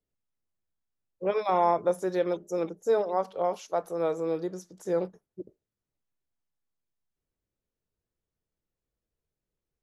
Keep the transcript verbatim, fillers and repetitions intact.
Genau, dass du dir mit so einer Beziehung oft aufschwatzt oder so eine Liebesbeziehung.